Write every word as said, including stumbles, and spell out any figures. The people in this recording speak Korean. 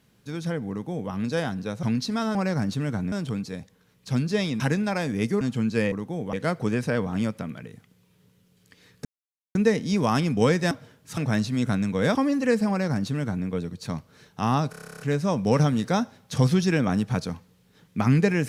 잘 모르고 왕좌에 앉아서 정치만 하는 것에 관심을 갖는 존재, 전쟁이 다른 나라의 외교는 존재에 모르고 얘가 고대사의 왕이었단 말이에요. 근데 이 왕이 뭐에 대한 관심이 갖는 거예요? 서민들의 생활에 관심을 갖는 거죠. 그렇죠? 아, 그래서 뭘 합니까? 저수지를 많이 파죠. 망대를